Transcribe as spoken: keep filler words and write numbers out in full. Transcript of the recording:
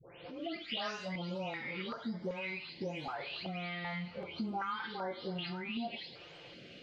It's like in the man, it looks very skin-like, and it's not like ingredient